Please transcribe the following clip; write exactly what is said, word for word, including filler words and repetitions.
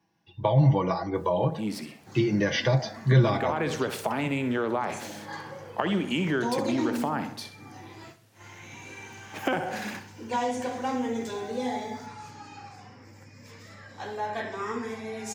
Baumwolle angebaut, Easy. Die in der Stadt gelagert God is refining your life. Are you eager to be refined?